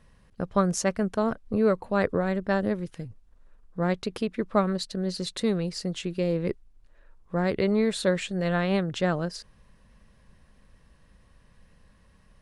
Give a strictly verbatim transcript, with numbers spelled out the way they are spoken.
Upon second thought, you are quite right about everything. Right to keep your promise to Missus Toomey since you gave it. Right in your assertion that I am jealous.